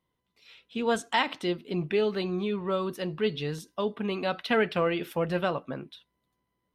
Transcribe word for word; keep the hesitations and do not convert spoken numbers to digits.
He was active in building new roads and bridges, opening up territory for development.